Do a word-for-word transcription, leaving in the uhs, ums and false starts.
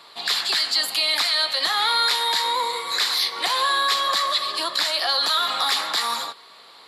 You just can't help it, no, no, you'll play along.